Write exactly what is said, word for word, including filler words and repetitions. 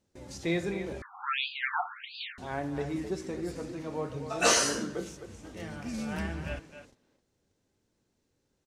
stays in and he'll just tell you something about himself a little bit. Yeah.